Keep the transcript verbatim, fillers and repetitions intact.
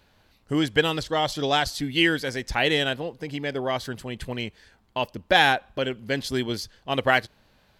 who has been on this roster the last two years as a tight end. I don't think he made the roster in twenty twenty off the bat, but eventually was on the practice.